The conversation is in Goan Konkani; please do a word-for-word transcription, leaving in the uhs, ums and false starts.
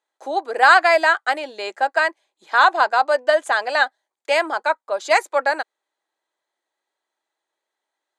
खूब राग आयला आनी लेखकान ह्या भागाबद्दल सांगलां तें म्हाका कशेंच पटना.